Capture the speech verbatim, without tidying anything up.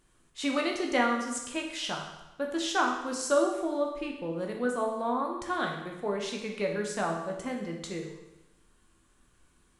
She went into Downes's cake shop, but the shop was so full of people that it was a long time before she could get herself attended to.